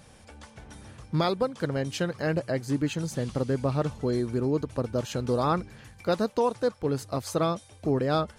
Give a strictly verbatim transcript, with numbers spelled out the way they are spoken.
Melbourne convention and exhibition centre ਦੇ ਬਾਹਰ ਹੋਏ ਵਿਰੋਧ ਪ੍ਰਦਰਸ਼ਨ ਦੌਰਾਨ ਕਥਿਤ ਤੌਰ ਤੇ ਪੁਲਿਸ ਅਫਸਰਾਂ, ਘੋੜਿਆਂ